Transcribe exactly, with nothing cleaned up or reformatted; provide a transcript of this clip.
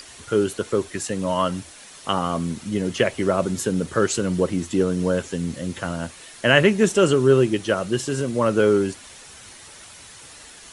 opposed to focusing on, um, you know, Jackie Robinson, the person and what he's dealing with, and, and kind of, and I think this does a really good job. This isn't one of those